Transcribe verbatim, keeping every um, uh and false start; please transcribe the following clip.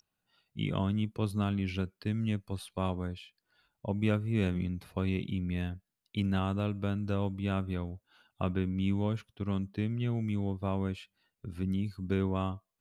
I oni poznali, że Ty mnie posłałeś. Objawiłem im Twoje imię i nadal będę objawiał, aby miłość, którą Ty mnie umiłowałeś, w nich była